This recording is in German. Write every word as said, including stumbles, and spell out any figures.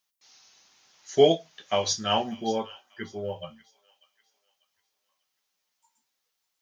Vogt aus Naumburg, geboren.